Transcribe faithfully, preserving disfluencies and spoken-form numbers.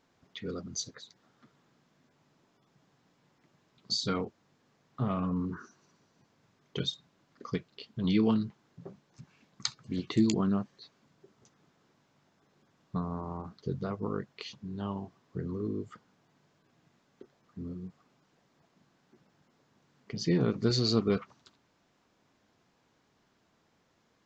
two eleven six. So um, just click a new one, V two, why not? Uh, did that work? No. Remove. Remove. You can see that this is a bit